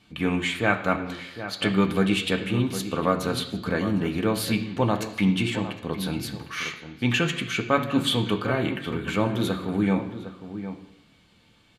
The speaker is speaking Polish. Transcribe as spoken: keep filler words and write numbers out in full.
regionu świata, z czego dwadzieścia pięć procent sprowadza z Ukrainy i Rosji ponad pięćdziesiąt procent zbóż. W większości przypadków są to kraje, których rządy zachowują